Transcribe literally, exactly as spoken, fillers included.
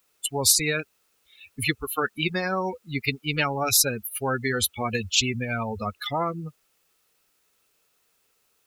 will see it. If you prefer email, you can email us at four beers pod at gmail dot com.